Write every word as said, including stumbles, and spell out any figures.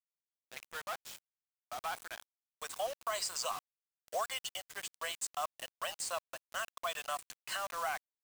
Thank you very much. Bye-bye for now. With home prices up, mortgage interest rates up, and rents up, but not quite enough to counteract